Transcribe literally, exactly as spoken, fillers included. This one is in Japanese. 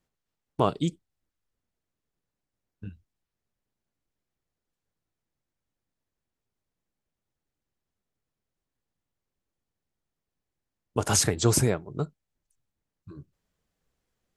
まあ、い、うん。まあ確かに女性やもんな。うん。